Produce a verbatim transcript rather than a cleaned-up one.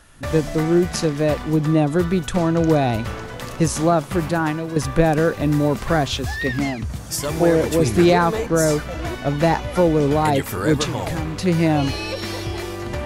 that the roots of it would never be torn away. His love for Dinah was better and more precious to him, Somewhere for it was the outgrowth of that fuller life which had come to him